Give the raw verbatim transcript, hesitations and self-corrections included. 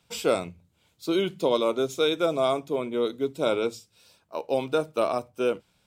Sedan så uttalade sig denna Antonio Guterres om detta att